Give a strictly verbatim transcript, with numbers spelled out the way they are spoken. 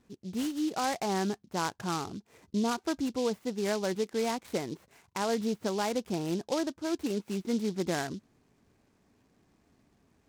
D E R M dot com. Not for people with severe allergic reactions, allergies to lidocaine, or the proteins used in Juvederm.